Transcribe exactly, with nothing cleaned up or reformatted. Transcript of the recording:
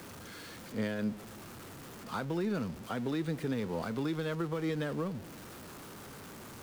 And I believe in him. I believe in Knebel. I believe in everybody in that room.